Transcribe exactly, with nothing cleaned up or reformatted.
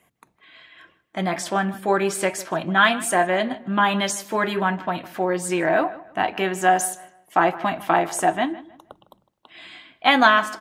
The next one, forty-six point nine seven minus forty-one point four zero. That gives us five point five seven. And last,